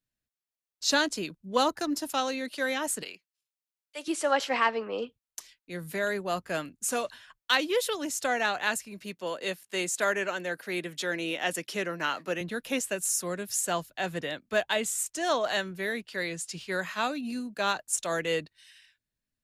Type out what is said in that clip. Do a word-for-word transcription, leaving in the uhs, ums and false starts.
Shanti, welcome to Follow Your Curiosity. Thank you so much for having me. You're very welcome. So, I usually start out asking people if they started on their creative journey as a kid or not, but in your case, that's sort of self evident. But I still am very curious to hear how you got started